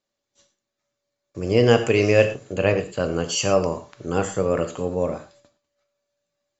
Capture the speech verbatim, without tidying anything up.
Мне, например, нравится начало нашего разговора.